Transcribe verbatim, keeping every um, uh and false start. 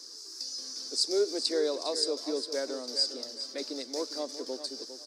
The smooth material also feels better on the skin, making it more comfortable to the